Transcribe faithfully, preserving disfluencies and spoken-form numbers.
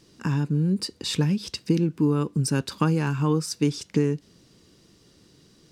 Abend schleicht Wilbur, unser treuer Hauswichtel,